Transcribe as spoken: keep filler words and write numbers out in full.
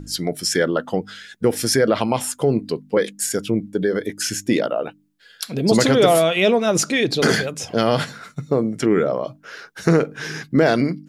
som officiella, det officiella Hamas-kontot på X. Jag tror inte det existerar. Det måste du göra. F- Elon älskar ju yttrandefrihet. Ja, det tror jag, va? Men